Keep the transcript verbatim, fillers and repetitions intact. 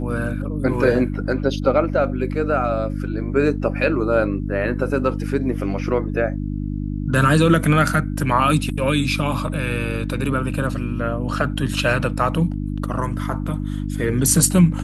و... انت و... انت انت اشتغلت قبل كده في الامبيدد؟ طب حلو ده، انت يعني انت تقدر تفيدني في المشروع بتاعي. ده انا عايز اقول لك ان انا خدت مع اي تي اي شهر آه، تدريب قبل كده في ال... وخدت الشهاده بتاعته، اتكرمت حتى في الامبيد سيستم.